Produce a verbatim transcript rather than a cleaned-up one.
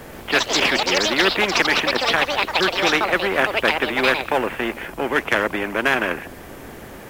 Just issued here, the European Commission attacks virtually every aspect of U S policy over Caribbean bananas.